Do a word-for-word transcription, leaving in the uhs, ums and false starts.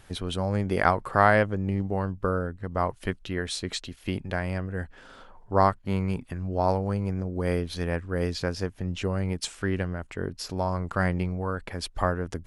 This was only the outcry of a newborn berg about fifty or sixty feet in diameter, rocking and wallowing in the waves it had raised as if enjoying its freedom after its long grinding work as part of the